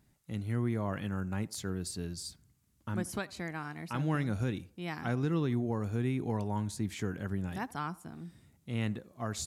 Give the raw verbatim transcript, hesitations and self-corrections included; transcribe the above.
And here we are in our night services. I'm, with sweatshirt on or something. I'm wearing a hoodie. Yeah. I literally wore a hoodie or a long sleeve shirt every night. That's awesome. And our